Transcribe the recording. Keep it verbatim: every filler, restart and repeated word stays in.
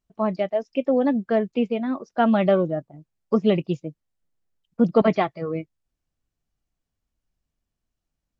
पहुंच जाता है उसके, तो वो ना गलती से ना उसका मर्डर हो जाता है उस लड़की से, खुद को बचाते हुए।